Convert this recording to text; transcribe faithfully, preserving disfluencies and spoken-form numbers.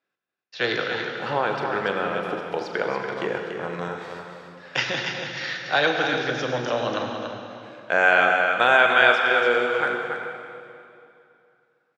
tröjor. Jaha, jag trodde du menade fotbollsspelare om Piqué, men... Nej, jag hoppas att det inte finns så många av honom. Uh, nej, men jag skulle...